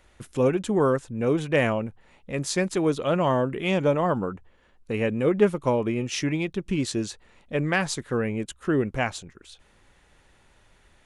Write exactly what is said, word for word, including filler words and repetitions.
It floated to Earth, nose down, and since it was unarmed and unarmored, they had no difficulty in shooting it to pieces and massacring its crew and passengers.